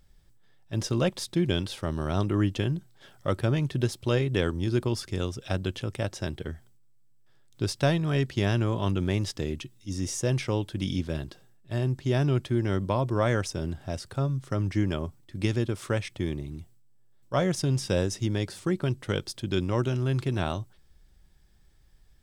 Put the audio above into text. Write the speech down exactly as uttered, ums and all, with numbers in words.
And select students from around the region are coming to display their musical skills at the Chilkat Center. The Steinway piano on the main stage is essential to the event, and piano tuner Bob Ryerson has come from Juneau to give it a fresh tuning. Ryerson says he makes frequent trips to the Northern Lynn Canal